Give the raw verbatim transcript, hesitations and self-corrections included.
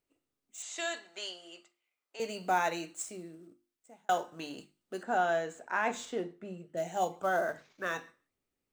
should need anybody to to help me because I should be the helper, not